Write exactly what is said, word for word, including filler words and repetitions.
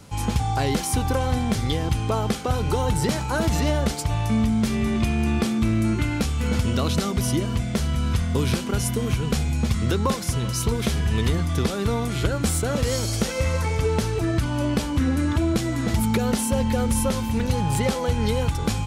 А я с утра не по погоде одет. Должно быть, я уже простужен. Да бог с ним, слушай, мне твой нужен совет. В конце концов, мне дела нету